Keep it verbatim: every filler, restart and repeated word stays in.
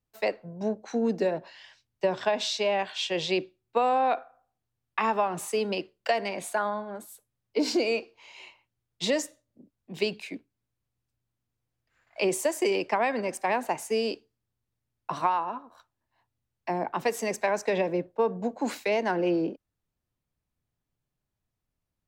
fait beaucoup de, de recherches. J'ai pas avancé mes connaissances. J'ai juste vécu. Et ça, c'est quand même une expérience assez rare. Euh, en fait, c'est une expérience que j'avais pas beaucoup fait dans les